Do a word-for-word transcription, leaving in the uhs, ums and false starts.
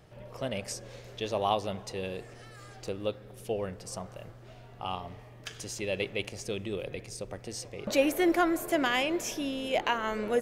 clinics just allows them to to look forward to something, um, to see that they, they can still do it, they can still participate. Jason comes to mind. He um, was